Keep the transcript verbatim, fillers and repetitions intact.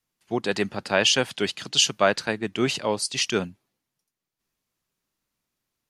bot er dem Parteichef durch kritische Beiträge durchaus die Stirn.